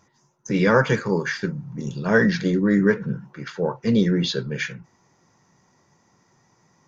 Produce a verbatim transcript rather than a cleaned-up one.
The article should be largely rewritten before any resubmission.